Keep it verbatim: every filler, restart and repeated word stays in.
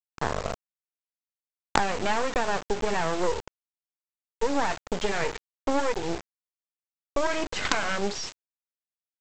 Alright, now we're going to begin our loop. We want to generate forty, forty terms